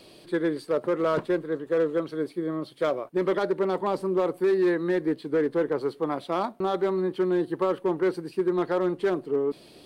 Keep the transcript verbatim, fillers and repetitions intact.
registratori la centrele pe care vrem să le deschidem în Suceava. Din păcate, până acum sunt doar trei medici doritori, ca să spun așa. Nu avem niciun echipaj complet să deschidem măcar un centru.